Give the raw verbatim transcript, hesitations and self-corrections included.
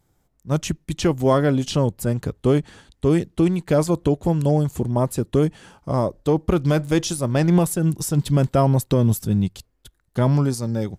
Значи пича влага лична оценка. Той, той, той ни казва толкова много информация. Той, а, той предмет вече за мен има сен, сентиментална стойност, Ники. Камо ли за него?